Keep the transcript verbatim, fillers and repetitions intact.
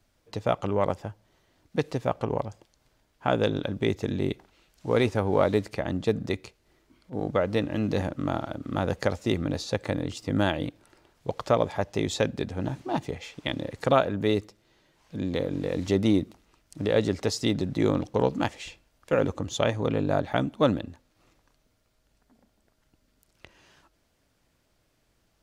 اتفاق الورثة باتفاق الورثة. هذا البيت اللي ورثه والدك عن جدك وبعدين عنده ما, ما ذكرتيه من السكن الاجتماعي واقترض حتى يسدد هناك، ما فيها شيء. يعني إكراء البيت الجديد لأجل تسديد الديون القروض ما في شيء، فعلكم صحيح ولله الحمد والمنة.